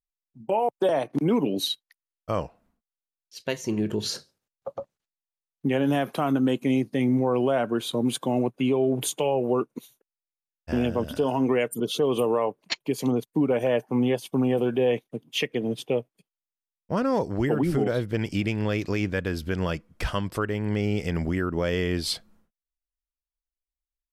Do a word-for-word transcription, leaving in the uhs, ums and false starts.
Balzac noodles. Oh. Spicy noodles. Yeah, I didn't have time to make anything more elaborate, so I'm just going with the old stalwart. And uh, if I'm still hungry after the show's over, I'll get some of this food I had from yes from the other day, like chicken and stuff. Well, I know what weird we food will. I've been eating lately that has been like comforting me in weird ways.